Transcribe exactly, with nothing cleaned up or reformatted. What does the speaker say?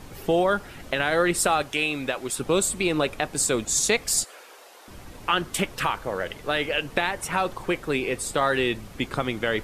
four, and I already saw a game that was supposed to be in like episode six on TikTok already. Like, that's how quickly it started becoming very